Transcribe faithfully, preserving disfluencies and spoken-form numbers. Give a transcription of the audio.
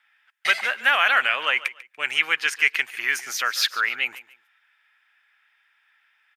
But no, I don't know. Like when he would just get confused and start screaming.